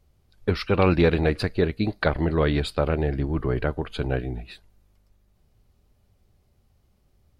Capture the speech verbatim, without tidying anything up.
Euskaraldiaren aitzakiarekin Karmelo Ayestaranen liburua irakurtzen ari naiz.